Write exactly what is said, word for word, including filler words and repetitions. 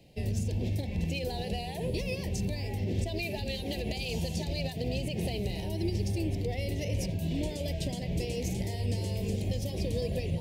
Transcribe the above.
Do you love it there? Yeah, yeah, it's great. Tell me about, I mean, I've never been, so tell me about the music scene there. Oh, the music scene's great. It's more electronic based, and um, there's also really great